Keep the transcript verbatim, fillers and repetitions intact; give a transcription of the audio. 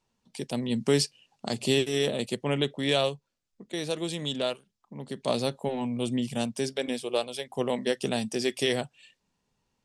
que también pues hay que, hay que ponerle cuidado, porque es algo similar con lo que pasa con los migrantes venezolanos en Colombia, que la gente se queja